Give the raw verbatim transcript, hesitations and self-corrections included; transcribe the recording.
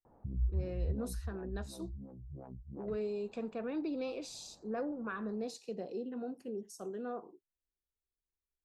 آه، نسخة من نفسه. وكان كمان بيناقش لو ما عملناش كده ايه اللي ممكن يحصل لنا